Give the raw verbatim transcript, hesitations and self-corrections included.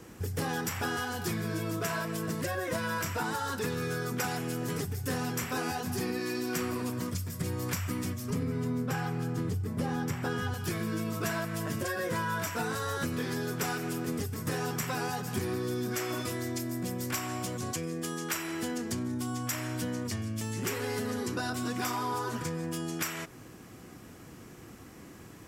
Gone.